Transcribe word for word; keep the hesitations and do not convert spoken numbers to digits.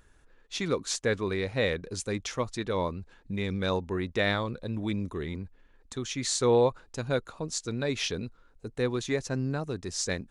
She looked steadily ahead as they trotted on near Melbury Down and Wingreen, till she saw, to her consternation, that there was yet another descent